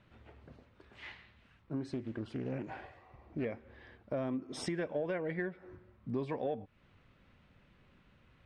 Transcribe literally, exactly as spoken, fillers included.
Let me see if you can see that. Yeah. Um, see that all that right here? Those are all